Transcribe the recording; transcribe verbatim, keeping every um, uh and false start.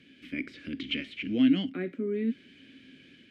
affects her digestion. Why not? I peruse.